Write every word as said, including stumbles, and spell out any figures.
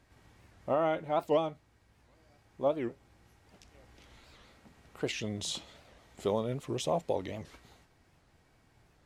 All right, have fun. Love you. Christian's filling in for a softball game.